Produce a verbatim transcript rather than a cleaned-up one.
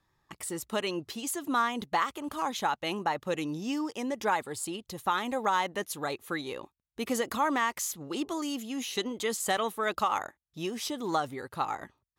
is putting peace of mind back in car shopping by putting you in the driver's seat to find a ride that's right for you. Because at CarMax, we believe you shouldn't just settle for a car. You should love your car.